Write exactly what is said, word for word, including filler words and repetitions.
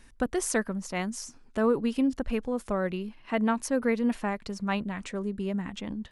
But this circumstance, though it weakened the papal authority, had not so great an effect as might naturally be imagined.